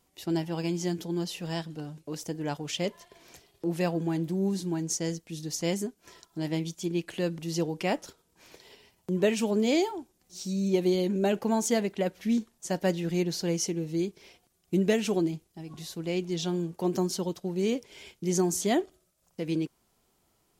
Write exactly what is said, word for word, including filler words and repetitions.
Puisqu'on avait organisé un tournoi sur herbe au stade de La Rochette, ouvert au moins douze, moins de seize, plus de seize. On avait invité les clubs du zéro quatre. Une belle journée qui avait mal commencé avec la pluie. Ça n'a pas duré, le soleil s'est levé. Une belle journée avec du soleil, des gens contents de se retrouver, des anciens. Il y avait une